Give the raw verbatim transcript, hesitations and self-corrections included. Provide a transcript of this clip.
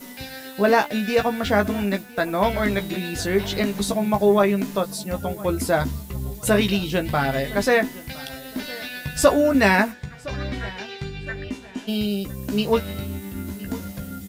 Wala, hindi ako masyadong nagtanong or nag-research and gusto kong makuha yung thoughts nyo tungkol sa sa religion, pare. Kasi sa una, ni, ni